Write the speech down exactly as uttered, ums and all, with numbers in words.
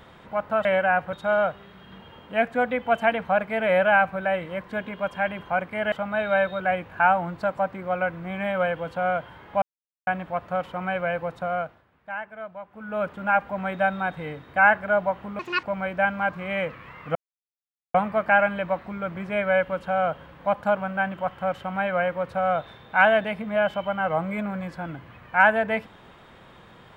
पत्थर हेर आफू छ एकचोटि पछाडि फर्केर हेर आफूलाई एकचोटि पछाडि फर्केर समय भएकोलाई थाहा हुन्छ कति गलत निर्णय भएको छ जाने पत्थर समय भएको छ काग र बकुल्लो चुनावको मैदानमा थिए काग र बकुल्लोको मैदानमा थिए रङको कारणले बकुल्लो विजय भएको छ पत्थर भन्दा नि पत्थर समय भएको छ आजदेखि मेरा सपना रङ्गीन हुनेछन् आजदेखि